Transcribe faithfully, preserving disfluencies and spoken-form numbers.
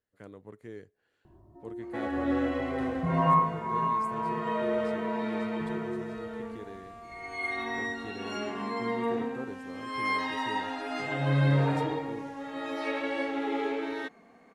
bacano porque, porque cada cual le da como su punto de vista y su interpretación y eso muchas veces es lo que quiere, lo que quieren pues, los directores, ¿no? Al final decir,